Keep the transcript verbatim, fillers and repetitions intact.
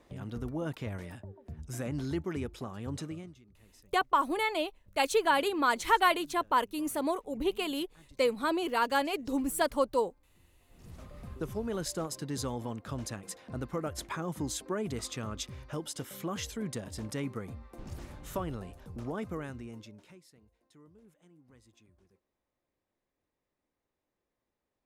under the work area, then liberally apply onto the engine casing. त्या पाहुण्याने त्याची गाडी माझ्या गाडीच्या पार्किंग समोर उभी केली तेव्हा मी रागाने धुमसत होतो. The formula starts to dissolve on contact, and the product's powerful spray discharge helps to flush through dirt and debris. Finally, wipe around the engine casing to remove any residue with a